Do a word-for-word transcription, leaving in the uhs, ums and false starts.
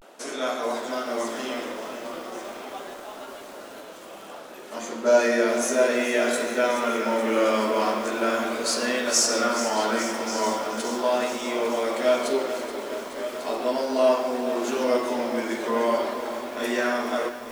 بسم الله الرحمن الرحيم. أحبائي أعزائي أخدام المولى وعبد الله الحسين، السلام عليكم ورحمة الله وبركاته. عظم الله أجوركم بذكرى أيام